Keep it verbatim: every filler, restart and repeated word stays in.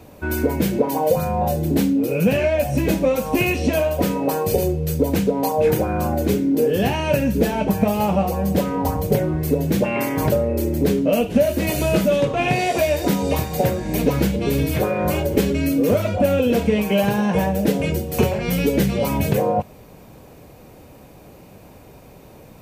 There's superstition, that is not far. A thirteen month old baby up the looking glass.